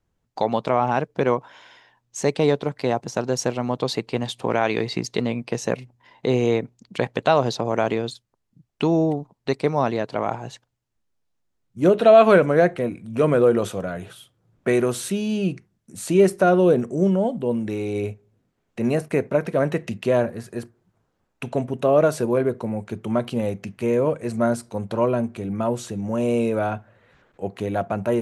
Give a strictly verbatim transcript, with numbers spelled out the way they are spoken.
cómo trabajar, pero sé que hay otros que a pesar de ser remotos sí tienes tu horario y sí tienen que ser eh, respetados esos horarios. ¿Tú de qué modalidad trabajas? Yo trabajo de la manera que yo me doy los horarios, pero sí, sí he estado en uno donde tenías que prácticamente tiquear. Es, es- tu computadora se vuelve como que tu máquina de tiqueo, es más, controlan que el mouse se mueva o que la pantalla